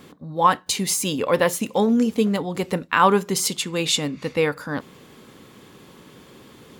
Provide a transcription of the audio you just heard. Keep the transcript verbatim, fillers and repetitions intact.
want to see, or that's the only thing that will get them out of this situation that they are currently.